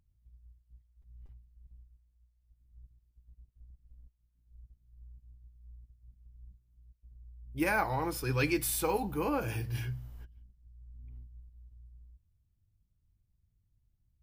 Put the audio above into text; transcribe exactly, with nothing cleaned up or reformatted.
Yeah, honestly, like it's so good.